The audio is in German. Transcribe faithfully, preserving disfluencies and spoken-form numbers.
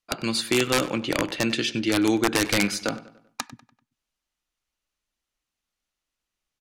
Atmosphäre und die authentischen Dialoge der Gangster.